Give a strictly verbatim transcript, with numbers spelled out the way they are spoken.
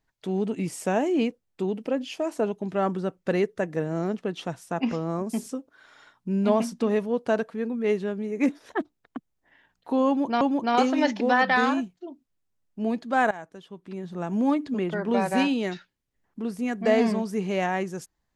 Tudo, isso aí, tudo para disfarçar. Vou comprar uma blusa preta grande para disfarçar a pança. Nossa, tô revoltada comigo mesma, amiga. Como, No- como eu Nossa, mas que engordei. barato. Muito baratas as roupinhas lá, muito mesmo. Super barato. Blusinha, blusinha dez Hum, onze reais.